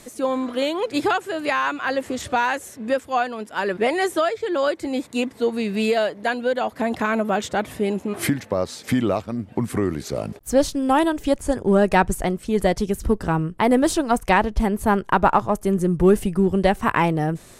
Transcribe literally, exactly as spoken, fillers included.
bringt. Ich hoffe, wir haben alle viel Spaß. Wir freuen uns alle. Wenn es solche Leute nicht gibt, so wie wir, dann würde auch kein Karneval stattfinden. Viel Spaß, viel Lachen und fröhlich sein. Zwischen neun und vierzehn Uhr gab es ein vielseitiges Programm. Eine Mischung aus Gardetänzern, aber auch aus den Symbolfiguren der Vereine.